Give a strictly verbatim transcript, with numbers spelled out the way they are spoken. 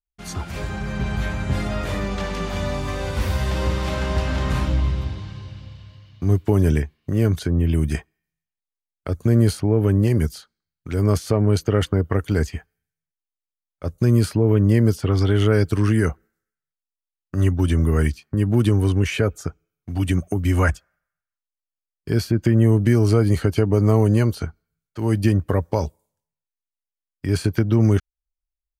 Мы поняли, немцы не люди. Отныне слово «немец» для нас самое страшное проклятие. Отныне слово «немец» разряжает ружье. Не будем говорить, не будем возмущаться, будем убивать. Если ты не убил за день хотя бы одного немца, твой день пропал. Если ты думаешь,